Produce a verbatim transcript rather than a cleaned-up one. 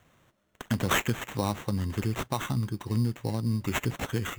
Das Stift war von den Wittelsbachern gegründet worden. Die Stiftskirche